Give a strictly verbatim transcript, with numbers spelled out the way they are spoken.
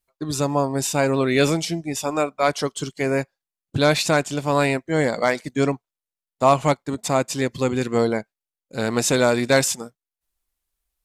bir zaman vesaire olur. Yazın çünkü insanlar daha çok Türkiye'de plaj tatili falan yapıyor ya. Belki diyorum daha farklı bir tatil yapılabilir böyle. Ee, mesela gidersin